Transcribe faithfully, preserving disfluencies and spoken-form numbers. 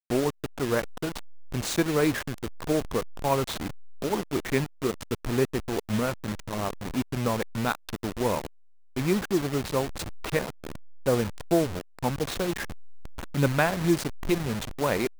board of directors, considerations of corporate policy, all of which influence the political, mercantile, and economic maps of the world, are usually the results of careful, though informal, conversation, and the man whose opinions weigh